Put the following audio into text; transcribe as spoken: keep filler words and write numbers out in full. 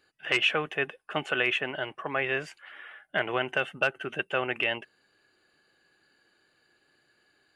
They shouted consolation and promises, and went off back to the town again.